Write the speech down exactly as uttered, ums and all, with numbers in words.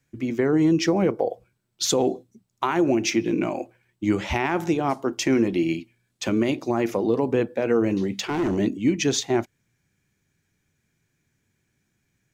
be very enjoyable. So I want you to know you have the opportunity to make life a little bit better in retirement. You just have